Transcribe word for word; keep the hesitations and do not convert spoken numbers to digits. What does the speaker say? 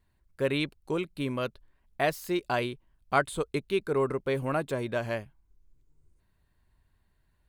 ਕਰੀਬ ਕੁੱਲ ਕੀਮਤ ਐੱਸਸੀਆਈ ਅੱਠ ਸੌ ਇੱਕੀ ਕਰੋੜ ਰੁਪਏ ਹੋਣਾ ਚਾਹੀਦਾ ਹੈ।